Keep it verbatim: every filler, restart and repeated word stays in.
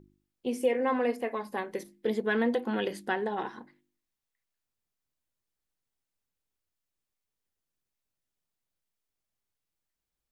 Y si era una molestia constante, principalmente como la espalda baja.